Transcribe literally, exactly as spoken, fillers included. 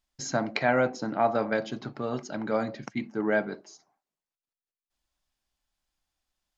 some carrots and other vegetables I'm going to feed the rabbits.